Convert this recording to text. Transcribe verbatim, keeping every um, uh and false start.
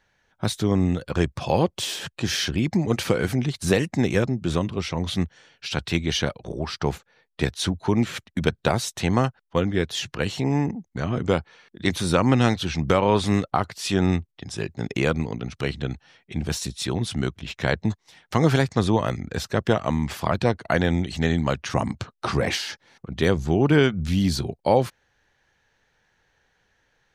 hast du einen Report geschrieben und veröffentlicht, Seltene Erden, besondere Chancen, strategischer Rohstoff der Zukunft. Über das Thema wollen wir jetzt sprechen, ja, über den Zusammenhang zwischen Börsen, Aktien, den seltenen Erden und entsprechenden Investitionsmöglichkeiten. Fangen wir vielleicht mal so an. Es gab ja am Freitag einen, ich nenne ihn mal Trump-Crash. Und der wurde wie so oft